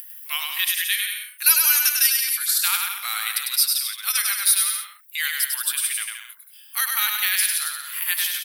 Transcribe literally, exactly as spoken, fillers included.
Model History Dude, and I wanted to thank you for stopping by to listen to another episode here on the Sports History Network. Our podcasters are passionate